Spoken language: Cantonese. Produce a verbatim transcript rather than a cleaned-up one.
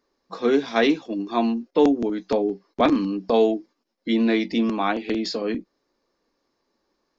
佢喺紅磡都會道搵唔到便利店買汽水